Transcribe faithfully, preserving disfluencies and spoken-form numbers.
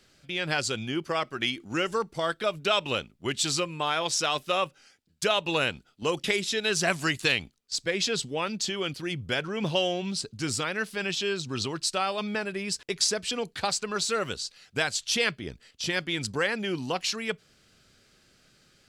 Ian has a new property, River Park of Dublin, which is a mile south of Dublin. Location is everything. Spacious one, two, and three bedroom homes, designer finishes, resort-style amenities, exceptional customer service. That's Champion. Champion's brand new luxury